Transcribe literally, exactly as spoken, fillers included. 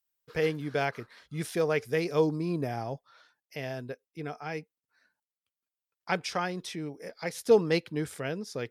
paying you back and you feel like they owe me now. And, you know, I, I'm trying to, I still make new friends. Like